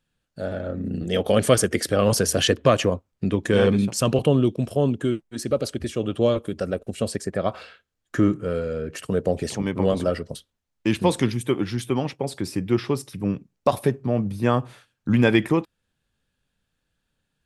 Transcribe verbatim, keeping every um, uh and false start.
Euh, et encore une fois, cette expérience, elle s'achète pas, tu vois. Donc, Ouais, bien euh, sûr. c'est important de le comprendre que c'est pas parce que tu es sûr de toi, que tu as de la confiance, et cetera, que euh, tu te remets pas en Tu ne question. remets pas en Loin de question. là, je pense. Et je Mm. pense que juste, justement, je pense que c'est deux choses qui vont parfaitement bien l'une avec l'autre.